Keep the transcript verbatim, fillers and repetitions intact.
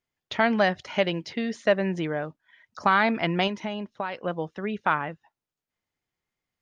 Turn left heading two seven zero. Climb and maintain flight level three five.